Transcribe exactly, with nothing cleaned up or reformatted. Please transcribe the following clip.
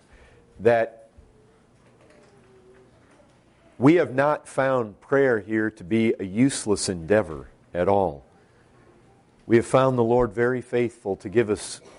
that we have not found prayer here to be a useless endeavor at all. We have found the Lord very faithful to give us